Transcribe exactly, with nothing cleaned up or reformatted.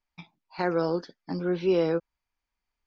Herald and Review.